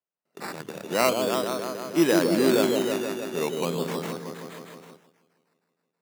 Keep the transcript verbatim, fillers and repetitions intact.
y de ayuda, pero cuando